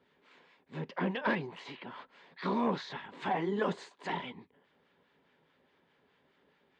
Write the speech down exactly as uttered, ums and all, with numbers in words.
wird ein einziger, großer Verlust sein.